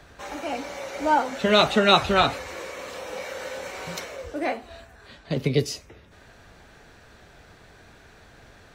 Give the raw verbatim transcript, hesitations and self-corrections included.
Okay, low. Turn it off, turn it off, turn it off. Okay. I think it's...